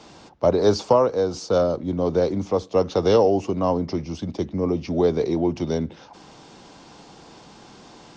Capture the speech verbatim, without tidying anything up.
But as far as, uh, you know, their infrastructure, they are also now introducing technology where they're able to then